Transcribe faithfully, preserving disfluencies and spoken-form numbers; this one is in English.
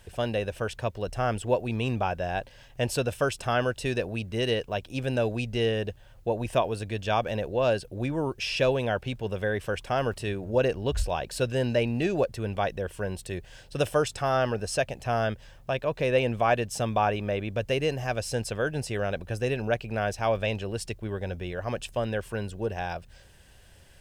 Fun Day the first couple of times, what we mean by that. And so the first time or two that we did it, like even though we did what we thought was a good job, and it was, we were showing our people the very first time or two what it looks like. So then they knew what to invite their friends to. So the first time or the second time, like, okay, they invited somebody maybe, but they didn't have a sense of urgency around it because they didn't recognize how evangelistic we were going to be or how much fun their friends would have.